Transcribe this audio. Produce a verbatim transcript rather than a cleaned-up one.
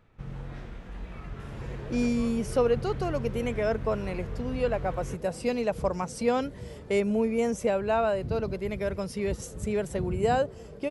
Y sobre todo todo lo que tiene que ver con el estudio, la capacitación y la formación. Eh, muy bien se hablaba de todo lo que tiene que ver con ciber, ciberseguridad.